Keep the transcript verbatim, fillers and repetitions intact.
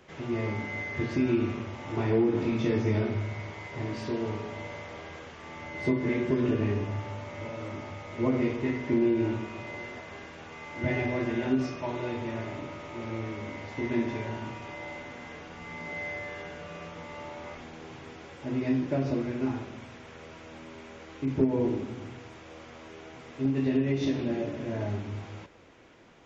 to see my old teachers here. I'm so, so grateful to them. Uh, what they did to me when I was a young scholar here, uh, student here. அது எதுக்காக சொல்கிறேன்னா, இப்போது இந்த ஜெனரேஷனில்